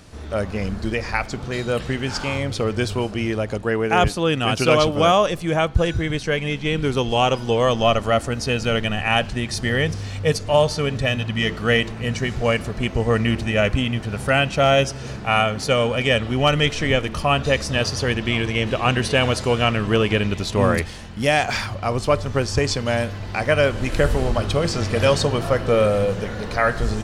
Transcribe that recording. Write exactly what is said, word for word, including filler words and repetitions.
Uh, game, do they have to play the previous games, or this will be like a great way to absolutely not. So uh, well, if you have played previous Dragon Age game, there's a lot of lore, a lot of references that are going to add to the experience. It's also intended to be a great entry point for people who are new to the I P, new to the franchise. Uh, so again, we want to make sure you have the context necessary at the beginning of the game to understand what's going on and really get into the story. Yeah, I was watching the presentation, man. I gotta be careful with my choices because they also affect the, the, the characters.